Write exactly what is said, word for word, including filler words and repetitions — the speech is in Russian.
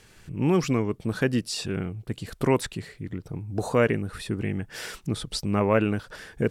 Нужно вот находить таких Троцких или там Бухариных все время, ну, собственно, Навальных.